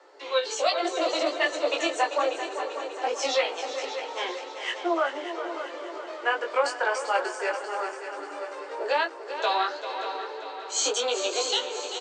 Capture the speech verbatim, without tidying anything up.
Сегодня мы с тобой будем пытаться победить закон притяжения. Ну ладно, надо просто расслабиться и расплываться. Готово. Сиди, не двигайся.